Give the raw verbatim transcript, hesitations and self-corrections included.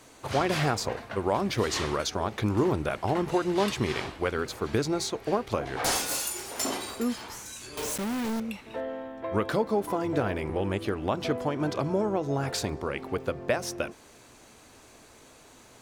Quite a hassle. The wrong choice in a restaurant can ruin that all-important lunch meeting, whether it's for business or pleasure. Oops, sorry. Rococo Fine Dining will make your lunch appointment a more relaxing break with the best that...